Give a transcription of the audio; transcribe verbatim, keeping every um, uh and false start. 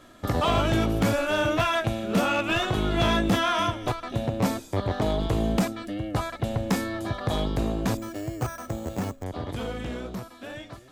Are you feeling like loving right now? Do you think